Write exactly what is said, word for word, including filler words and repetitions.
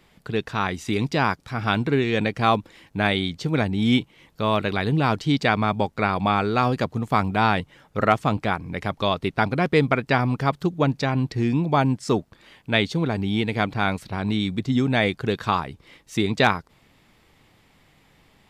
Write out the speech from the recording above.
เครือข่ายเสียงจากทหารเรือนะครับในช่วงเวลานี้ก็หลากหลายเรื่องราวที่จะมาบอกกล่าวมาเล่าให้กับคุณผู้ฟังได้รับฟังกันนะครับก็ติดตามกันได้เป็นประจำครับทุกวันจันทร์ถึงวันศุกร์ในช่วงเวลานี้นะครับทางสถานีวิทยุในเครือข่ายเสียงจาก